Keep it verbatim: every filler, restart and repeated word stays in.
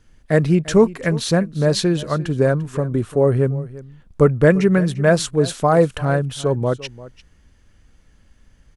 And he took and sent messes unto them from before him, but Benjamin's mess was five times so much.